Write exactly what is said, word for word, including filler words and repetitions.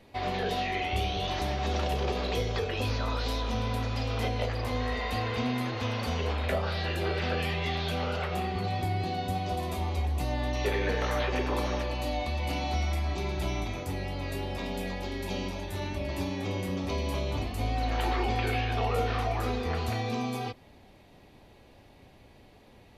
Je suis une désobéissance. Une parcelle de fascisme. Et les lettres, c'était pour vous. Toujours caché dans la foule.